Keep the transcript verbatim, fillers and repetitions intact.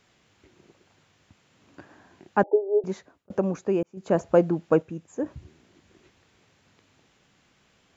А ты едешь, потому что я сейчас пойду по пицце?